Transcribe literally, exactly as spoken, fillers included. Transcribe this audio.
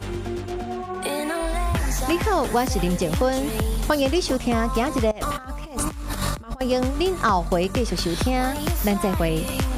你好，我是林建芬，欢迎你收听今日的 Podcast， 麻烦您后回继续收听，咱再会。